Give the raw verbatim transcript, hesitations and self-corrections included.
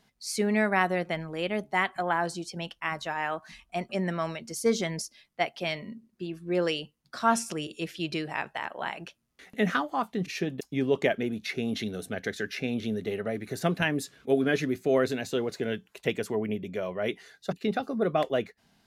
sooner rather than later, that allows you to make agile and in the moment decisions that can be really costly if you do have that lag. And how often should you look at maybe changing those metrics or changing the data, right? Because sometimes what we measured before isn't necessarily what's going to take us where we need to go, right? So can you talk a little bit about like